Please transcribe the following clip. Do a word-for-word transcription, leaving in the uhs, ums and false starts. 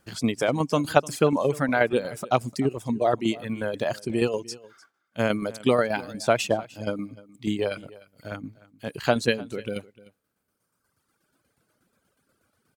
niet, hè? Want dan gaat de film over naar de avonturen van Barbie in uh, de echte wereld. Um, met Gloria en Sasha. Um, die uh, um, gaan ze door de...